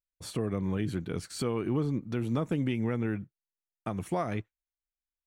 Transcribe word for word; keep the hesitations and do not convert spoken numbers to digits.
stored on Laserdisc. So it wasn't, there's nothing being rendered on the fly.